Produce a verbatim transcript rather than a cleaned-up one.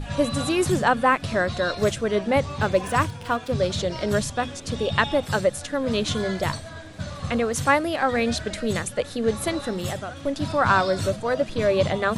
His disease was of that character which would admit of exact calculation in respect to the epoch of its termination in death, and it was finally arranged between us that he would send for me about twenty-four hours before the period announced